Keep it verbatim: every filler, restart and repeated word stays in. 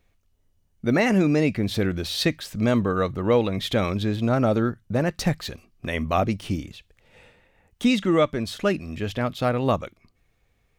The man who many consider the sixth member of the Rolling Stones is none other than a Texan named Bobby Keys. Keys grew up in Slayton, just outside of Lubbock.